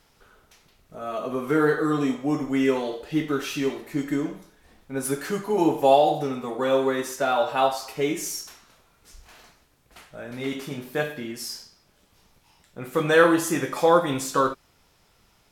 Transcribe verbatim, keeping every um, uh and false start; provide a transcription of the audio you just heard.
uh, of a very early wood wheel paper shield cuckoo. And as the cuckoo evolved into the railway style house case uh, in the eighteen fifties, and from there we see the carving start